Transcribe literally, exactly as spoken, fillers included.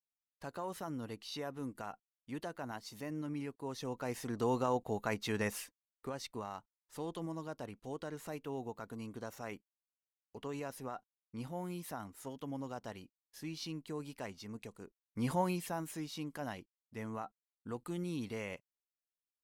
高尾山の歴史や文化、豊かな自然の魅力を紹介する動画を公開中です。詳しくは、そうと物語ポータルサイトをご確認ください。お問い合わせは、日本遺産そうと物語推進協議会事務局、日本遺産推進課内、電話ろくにーぜろ